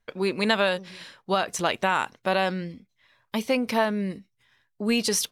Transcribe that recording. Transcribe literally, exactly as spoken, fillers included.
We we never mm-hmm. worked like that. But um, I think um, we just